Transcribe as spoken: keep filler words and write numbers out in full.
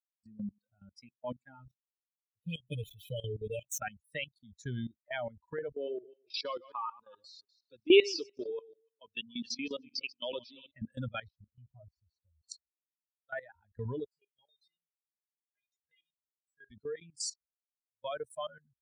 Zealand uh, Tech Podcast. I can't finish the show without saying thank you to our incredible show partners for their support of the New Zealand technology and innovation ecosystems. They are Gorilla Technology, H P, Two Degrees, Vodafone,